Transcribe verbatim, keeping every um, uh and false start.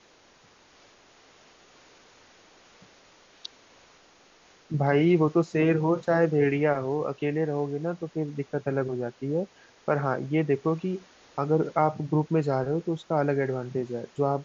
भाई वो तो शेर हो चाहे भेड़िया हो, अकेले रहोगे ना तो फिर दिक्कत अलग हो जाती है। पर हाँ, ये देखो कि अगर आप ग्रुप में जा रहे हो तो उसका अलग एडवांटेज है, जो आप